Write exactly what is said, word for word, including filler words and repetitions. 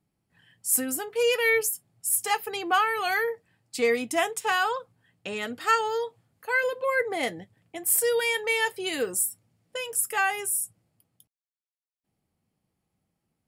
Susan Peters, Stephanie Marler, Jerry Dento, Ann Powell, Carla Boardman, and Sue Ann Matthews. Thanks, guys.